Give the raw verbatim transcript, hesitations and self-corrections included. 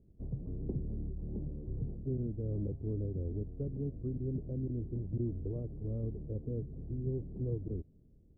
Stare down the tornado with Federal Premium Ammunition's new Black Cloud F S Steel Snow Boots.